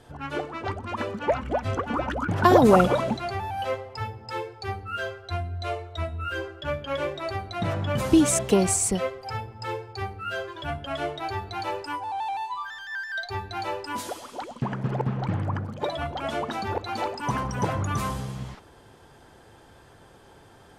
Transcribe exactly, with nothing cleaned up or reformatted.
Ah ouais. Bisques.